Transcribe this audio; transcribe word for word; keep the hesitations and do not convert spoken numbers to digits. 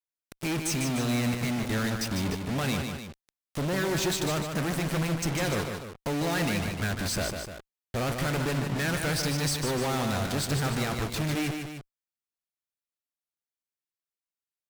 eighteen million dollars in guaranteed money. From there, it was just about everything coming together, aligning, Matthew said. But I've kind of been manifesting this for a while now, just to have the opportunity